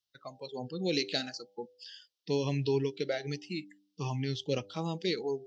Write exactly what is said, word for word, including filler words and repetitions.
Compass वम्पास वो लेके आना है सबको। तो हम दो लोग के बैग में थी, तो हमने उसको रखा वहाँ पे और